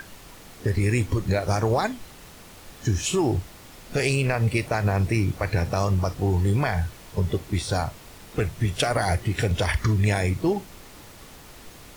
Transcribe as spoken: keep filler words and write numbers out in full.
Jadi ribut nggak karuan. Justru keinginan kita nanti pada tahun empat puluh lima untuk bisa berbicara di kancah dunia itu